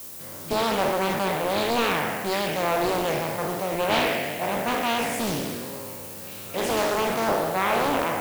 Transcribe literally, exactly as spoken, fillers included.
Tiene documentos reglados, tiene todavía los documentos de lugar, pero pasa así. Ese documento vale